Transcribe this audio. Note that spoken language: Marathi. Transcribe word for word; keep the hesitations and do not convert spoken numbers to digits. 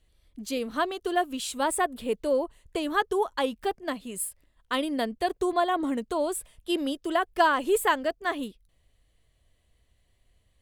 जेव्हा मी तुला विश्वासात घेतो तेव्हा तू ऐकत नाहीस आणि नंतर तू मला म्हणतोस की मी तुला काही सांगत नाही.